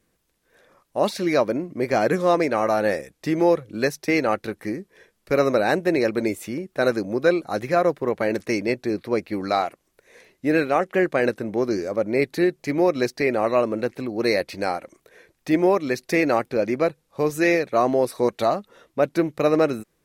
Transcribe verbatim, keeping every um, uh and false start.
ஆஸ்திரேலியாவின் மிக அருகாமை நாடான டிமோர் லெஸ்டே நாட்டிற்கு பிரதமர் ஆந்தனி அல்பனீசி தனது முதல் அதிகாரப்பூர்வ பயணத்தை நேற்று துவக்கியுள்ளார். இரண்டு நாட்கள் பயணத்தின் போது அவர் நேற்று டிமோர் லெஸ்டே நாடாளுமன்றத்தில் உரையாற்றினார். டிமோர் லெஸ்டே நாட்டு அதிபர் ஹோசே ராமோஸ் ஹோர்டா மற்றும் பிரதமர்